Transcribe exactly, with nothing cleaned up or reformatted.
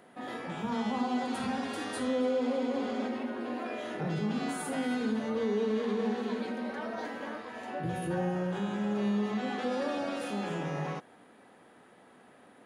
heart had to talk. I won't say a word before